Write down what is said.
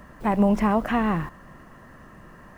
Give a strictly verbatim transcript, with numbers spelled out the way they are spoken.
แปดโมงเช้าค่ะ